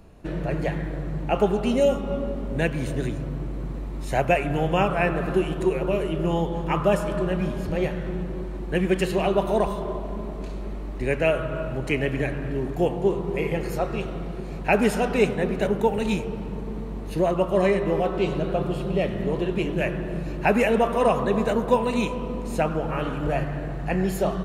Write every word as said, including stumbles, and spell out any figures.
Panjang. Apa buktinya? Nabi sendiri. Sahabat Ibn Umar kan, apa tu, ikut apa, Ibn Abbas ikut Nabi semayang. Nabi baca surah Al-Baqarah. Dia kata mungkin Nabi nak rukuk pun ayat yang seratus. Habis seratus Nabi tak rukuk lagi. Surah Al-Baqarah ayat dua ratus lapan puluh sembilan, dua ratus lebih kan. Habis Al-Baqarah Nabi tak rukuk lagi. Sambung Ali Imran, An-Nisa.